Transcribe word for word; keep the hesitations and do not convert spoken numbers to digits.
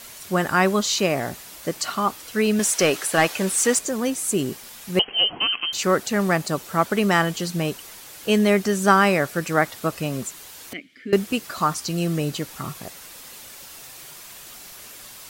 when I will share the top three mistakes that I consistently see short-term rental property managers make in their desire for direct bookings that could be costing you major profit.